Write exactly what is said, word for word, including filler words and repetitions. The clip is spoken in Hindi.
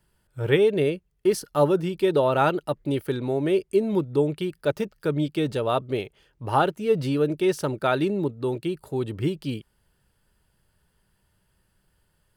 रे ने इस अवधि के दौरान अपनी फ़िल्मों में इन मुद्दों की कथित कमी के जवाब में भारतीय जीवन के समकालीन मुद्दों की खोज भी की।